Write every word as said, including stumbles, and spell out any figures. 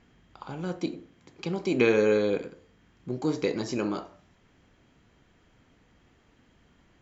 !alah! take cannot take the bungkus that nasi lemak